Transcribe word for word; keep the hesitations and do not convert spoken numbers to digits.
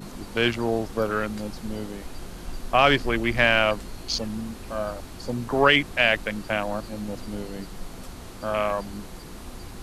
the visuals that are in this movie. Obviously, we have some uh, some great acting talent in this movie. Um,